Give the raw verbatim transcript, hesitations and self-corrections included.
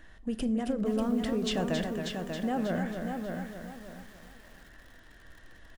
We can never belong to each other. Never. Never.